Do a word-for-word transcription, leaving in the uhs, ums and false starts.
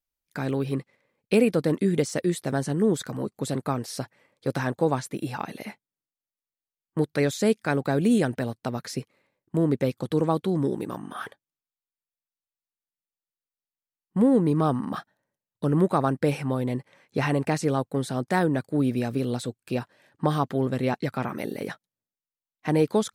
Kailuihin, eritoten yhdessä ystävänsä Nuuskamuikkusen kanssa, jota hän kovasti ihailee. Mutta jos seikkailu käy liian pelottavaksi, Muumipeikko turvautuu Muumimammaan. Muumimamma on mukavan pehmoinen ja hänen käsilaukkunsa on täynnä kuivia villasukkia, mahapulveria ja karamelleja. Hän ei koskaan